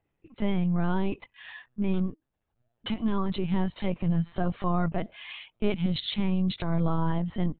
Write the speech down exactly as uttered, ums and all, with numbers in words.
thing, right? I mean, technology has taken us so far, but it has changed our lives, and